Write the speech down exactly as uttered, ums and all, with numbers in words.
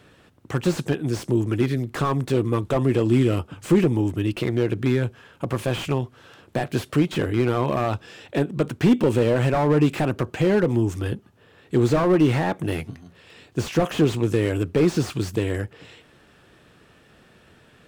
participant in this movement. He didn't come to Montgomery to lead a freedom movement. He came there to be a, a professional Baptist preacher, you know. Uh, and but the people there had already kind of prepared a movement. It was already happening. Mm-hmm. The structures were there. The basis was there.